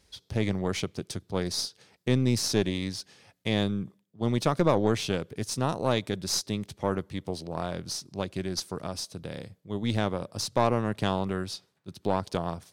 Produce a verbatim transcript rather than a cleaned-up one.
pagan worship that took place in these cities. And when we talk about worship, it's not like a distinct part of people's lives like it is for us today, where we have a, a spot on our calendars that's blocked off,